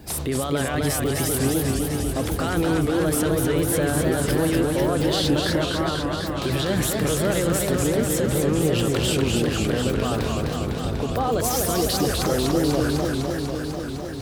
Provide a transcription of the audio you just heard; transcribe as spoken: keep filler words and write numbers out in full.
Співала радісні пісні, об камінь била сердиця, на твою одіж на храпах, і вже спрозоріла стебниця до ніжок жужних прилипах. Купалась в сонячних проміннях,